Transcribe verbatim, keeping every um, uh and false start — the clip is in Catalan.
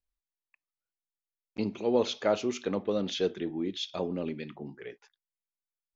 Inclou els casos que no poden ser atribuïts a un aliment concret.